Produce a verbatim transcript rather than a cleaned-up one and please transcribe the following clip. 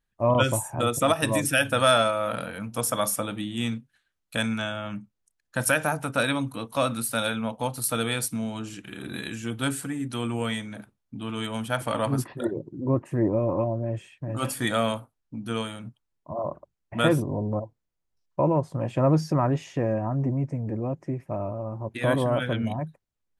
اه بس صح، صلاح الدين ساعتها بقى انتصر على الصليبيين. كان كان ساعتها حتى تقريبا قائد الس- القوات الصليبية اسمه ج- جودفري دولوين. دولوين مش عارف اقراها جوتفري. صدق. جوتفري، اه اه، ماشي ماشي. جودفري اه دولوين. اه بس حلو والله. خلاص ماشي، انا بس معلش آه، عندي ميتنج دلوقتي يا باشا فهضطر ولا اقفل يهمك. معاك.